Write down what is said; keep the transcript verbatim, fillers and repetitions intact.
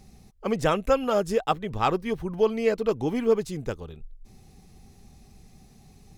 আমি জানতাম না যে আপনি ভারতীয় ফুটবল নিয়ে এতটা গভীরভাবে চিন্তা করেন।